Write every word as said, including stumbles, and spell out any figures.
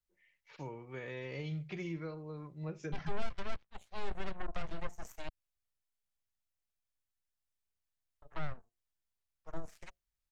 Fogo, é, é incrível uma cena. Eu acho que cheguei a ver a montagem dessa cena. Para um filme